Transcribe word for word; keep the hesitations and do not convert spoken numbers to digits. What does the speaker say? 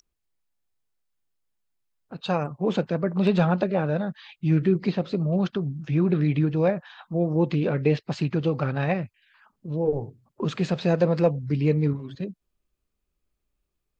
अच्छा, हो सकता है, बट मुझे जहां तक याद है ना, यूट्यूब की सबसे मोस्ट व्यूड वीडियो जो है वो वो थी डेस्पासीटो जो गाना है वो, उसके सबसे ज्यादा मतलब बिलियन में व्यूज थे.